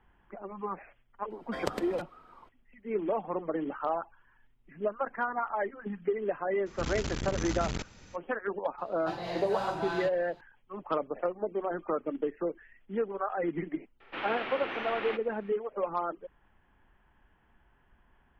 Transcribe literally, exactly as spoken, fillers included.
amaba ku shaqeeya sidii loo horumarin lahaa isla markaana ay u hirgelin lahaayeen sareynta sharciga oo sharcigu sida waxa kaliya uu kala baxo maduna ay kala dambayso iyaguna ay hirgelin qodobka labaad ee laga hadlayay wuxuu ahaa